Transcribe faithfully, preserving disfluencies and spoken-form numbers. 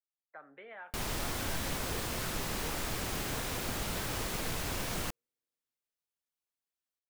També ha